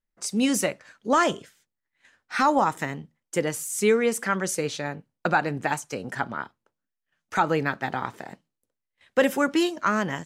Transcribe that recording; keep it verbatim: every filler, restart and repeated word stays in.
music, life. How often did a serious conversation about investing come up? Probably not that often. But if we're being honest,